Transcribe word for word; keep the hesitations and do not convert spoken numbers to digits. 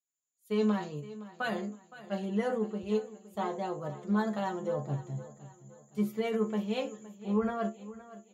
same आहे, पण पहिलं रूप हे साध्या वर्तमान काळामध्ये वापरतात, तिसरे रूप हे पूर्ण